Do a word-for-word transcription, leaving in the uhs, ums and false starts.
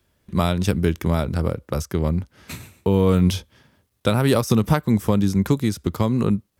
malen. Ich habe ein Bild gemalt und habe halt was gewonnen. Und dann habe ich auch so eine Packung von diesen Cookies bekommen und